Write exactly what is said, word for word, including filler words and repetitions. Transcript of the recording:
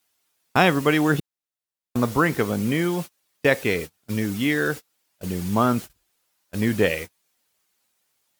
Hi, everybody. We're here on the brink of a new decade, a new year, a new month, a new day.